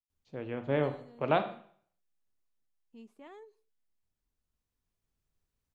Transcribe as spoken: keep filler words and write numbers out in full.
Se oyó feo. Ya, ya, ya. ¿Hola? ¿Cristian?